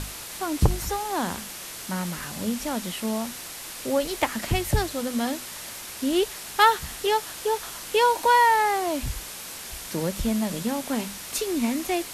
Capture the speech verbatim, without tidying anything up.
放轻松了，妈妈微笑着说。我一打开厕所的门，咦啊，妖妖妖怪！昨天那个妖怪竟然在